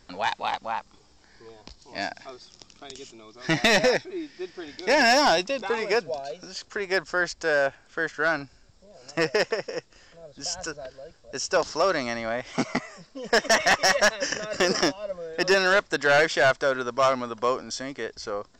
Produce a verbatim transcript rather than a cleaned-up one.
Whap, whap, whap. Yeah. Well, yeah. I was trying to get the nose out. I actually did pretty good. Yeah, yeah, it did pretty good. Wise. This is pretty good first uh, first run. Yeah, not, not as it's, fast as I'd like, but. It's still floating anyway. Yeah, it's not to the bottom of it. It didn't rip the drive shaft out of the bottom of the boat and sink it, so.